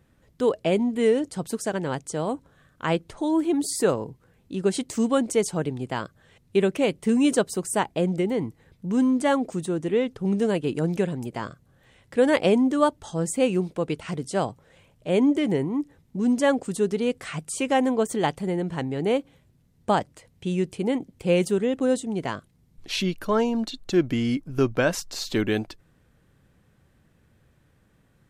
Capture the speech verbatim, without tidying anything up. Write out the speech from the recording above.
또 and 접속사가 나왔죠. I told him so. 이것이 두 번째 절입니다. 이렇게 등위 접속사 and는 문장 구조들을 동등하게 연결합니다. 그러나 and와 but의 용법이 다르죠. and는 문장 구조들이 같이 가는 것을 나타내는 반면에 but, but 대조를 보여줍니다. She claimed to be the best student.